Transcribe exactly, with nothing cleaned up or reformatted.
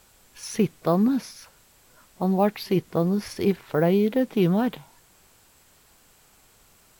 sittende. Han vart sittende i flere timer.